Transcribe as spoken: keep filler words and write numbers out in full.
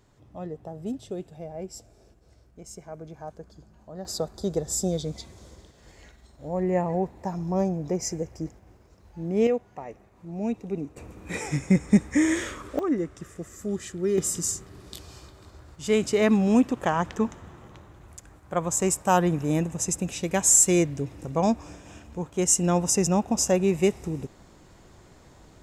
Olha, tá vinte e oito reais esse rabo de rato aqui. Olha só que gracinha, gente. Olha o tamanho desse daqui. Meu pai, muito bonito. Olha que fofucho esses. Gente, é muito cacto. Para vocês estarem vendo, vocês têm que chegar cedo, tá bom? Porque senão vocês não conseguem ver tudo.